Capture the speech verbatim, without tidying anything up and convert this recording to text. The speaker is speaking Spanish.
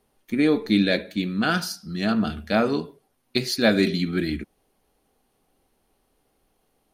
Creo que la que más me ha marcado es la de librero.